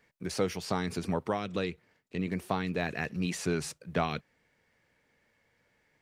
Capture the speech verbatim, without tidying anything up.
the social sciences more broadly, and you can find that at Mises dot org.